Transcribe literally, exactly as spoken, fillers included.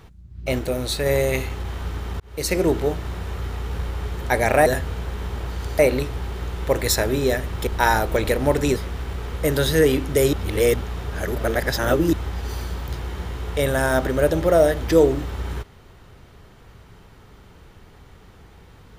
Entonces ese grupo agarra a Ellie porque sabía que a cualquier mordido, entonces de, de ahí le Haruka la casa vida. En la primera temporada Joel